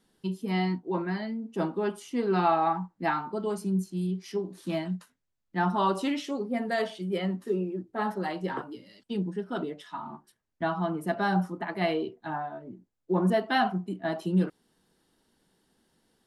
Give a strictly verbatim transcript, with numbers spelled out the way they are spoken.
一天我们整个去了两个多星期，十五天。然后其实十五天的时间对于班夫来讲也并不是特别长。然后你在班夫大概呃我们在班夫地呃停留